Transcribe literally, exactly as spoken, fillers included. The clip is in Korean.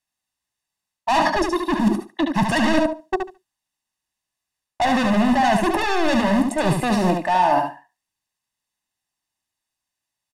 아, 갑자기요? 아, 근데 뭔가 스토리가 엄청 있으시니까